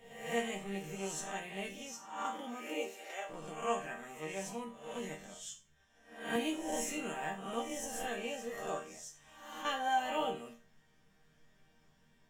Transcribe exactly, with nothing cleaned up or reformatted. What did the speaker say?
Δεν έχουν εκδηλώσει παρενέργειες από μακρύ από το πρόγραμμα εμβολιασμών ο γιατρός. Ανοίγουν τα σύνορα Νότιας Αυστραλίας Βικτόριας. Χαλαρώνουν